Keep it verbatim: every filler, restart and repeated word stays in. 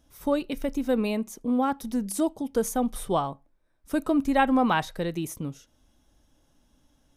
foi efetivamente um ato de desocultação pessoal. Foi como tirar uma máscara, disse-nos.